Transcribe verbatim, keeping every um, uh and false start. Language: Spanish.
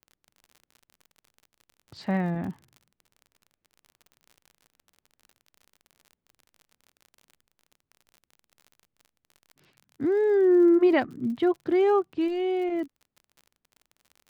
Sí. Mm, mira, yo creo que